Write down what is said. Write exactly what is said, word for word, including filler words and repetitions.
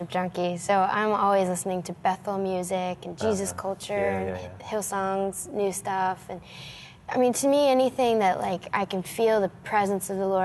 junkie, so I'm always listening to Bethel music and Jesus uh-huh. culture yeah, yeah, and yeah. Hillsong's new stuff, and I mean, to me, anything that like I can feel the presence of the Lord.